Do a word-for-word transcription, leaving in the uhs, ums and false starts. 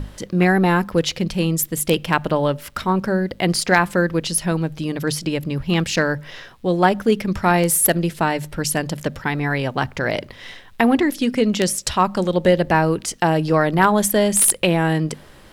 Merrimack, which contains the state capital of Concord, and Stratford, which is home of the University of New Hampshire, will likely comprise seventy-five percent of the primary electorate. I wonder if you can just talk a little bit about uh, your analysis and